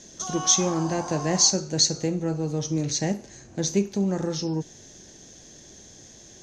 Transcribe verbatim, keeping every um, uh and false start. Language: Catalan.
Instrucció en data dèsset de setembre de dos mil set es dicta una resolució